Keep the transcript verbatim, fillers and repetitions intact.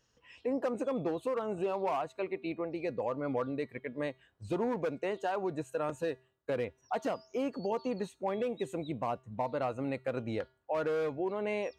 लेकिन कम से कम दो सौ रन जो है वो आजकल के टी ट्वेंटी के दौर में मॉडर्न डे क्रिकेट में जरूर बनते हैं, चाहे वो जिस तरह से करें। अच्छा, एक बहुत ही डिसअपॉइंटिंग किस्म की बात बाबर आजम ने कर दी है, और वो उन्होंने